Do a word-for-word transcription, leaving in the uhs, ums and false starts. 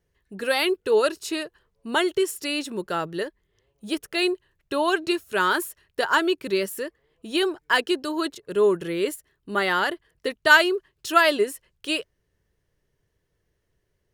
grand tour چھِ multi stage مقابلہٕ یِتھ کٔنۍ ٹور ڈی فرانس تہٕ امیک ریسہٕ یِم اکہِ دۄہٕچ روڈ ریس، معیار تہٕ ٹائم ٹرائلز کہِ